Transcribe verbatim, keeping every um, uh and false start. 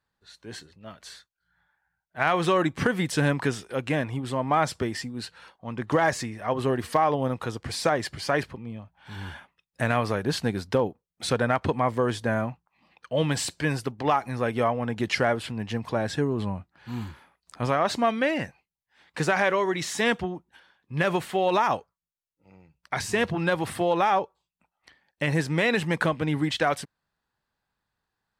This, this is nuts. I was already privy to him because, again, he was on MySpace. He was on Degrassi. I was already following him because of Precise. Precise put me on. Mm-hmm. And I was like, this nigga's dope. So then I put my verse down. Omen spins the block and he's like, yo, I want to get Travis from the Gym Class Heroes on. Mm. I was like, that's my man. Because I had already sampled Never Fall Out. Mm. I sampled Never Fall Out, and his management company reached out to me.